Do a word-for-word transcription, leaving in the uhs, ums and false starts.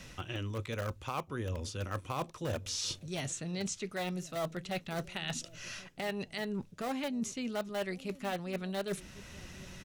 and look at our pop reels and our pop clips. Yes, and Instagram as well. Protect our past. And and go ahead and see Love Letter Cape Cod. We have another